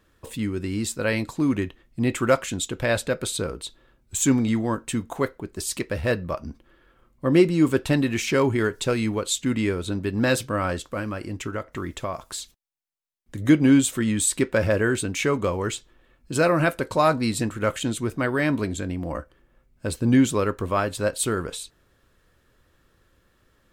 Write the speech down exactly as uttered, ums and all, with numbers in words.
A few of these that I included in introductions to past episodes, assuming you weren't too quick with the skip ahead button. Or maybe you've attended a show here at Tell You What Studios and been mesmerized by my introductory talks. The good news for you skip-aheaders and showgoers is I don't have to clog these introductions with my ramblings anymore, as the newsletter provides that service.